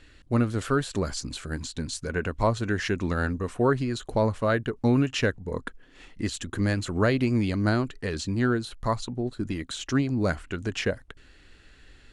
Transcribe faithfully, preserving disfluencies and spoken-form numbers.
One of the first lessons, for instance, that a depositor should learn before he is qualified to own a checkbook is to commence writing the amount as near as possible to the extreme left of the check.